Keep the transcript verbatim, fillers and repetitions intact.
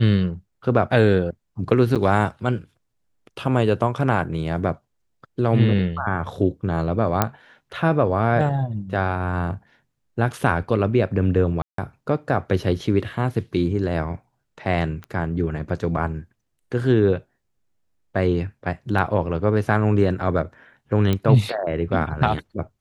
อืมคือแบบเออผมก็รู้สึกว่ามันทำไมจะต้องขนาดนี้อะแบบเราอืมไม่ได้มาคุกนะแล้วแบบว่าถ้าแบบว่าใช่จะรักษากฎระเบียบเดิมๆไว้อะก็กลับไปใช้ชีวิตห้าสิบปีที่แล้วแทนการอยู่ในปัจจุบันก็คือไปไปลาออกแล้วก็ไปสร้างโรงเรียนเอาแบบโรงเรียนเก่าแก่ดีกว่าอะไรครับ เงี้ยแบบ